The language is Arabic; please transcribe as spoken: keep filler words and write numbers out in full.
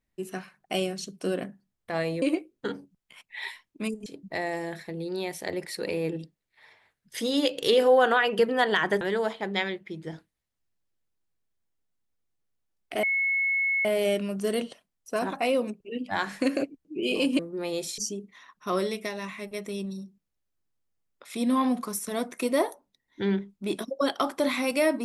صح، ايوه شطورة. طيب. ماشي. آه خليني أسألك سؤال. في ايه هو نوع الجبنة اللي عادة بنعمله واحنا بنعمل البيتزا؟ آه الموتزاريلا. صح، صح. ايوه موتزاريلا. صح. ايه. ماشي. ماشي. هقول لك على حاجة تاني. في نوع مكسرات كده، مم. بي هو اكتر حاجة